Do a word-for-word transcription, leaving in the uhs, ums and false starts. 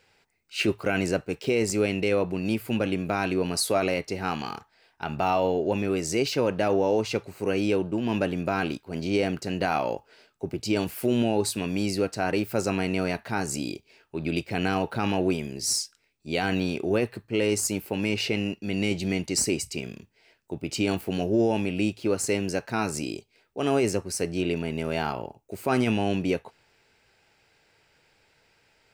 Shukrani za pekee ziwaendee wabunifu mbalimbali wa masuala ya tehama ambao wamewezesha wadau wa OSHA kufurahia huduma mbalimbali kwa njia ya mtandao kupitia mfumo wa usimamizi wa taarifa za maeneo ya kazi ujulikanao kama W I M S, yani Workplace Information Management System. Kupitia mfumo huo, wamiliki wa sehemu za kazi wanaweza kusajili maeneo yao, kufanya maombi ya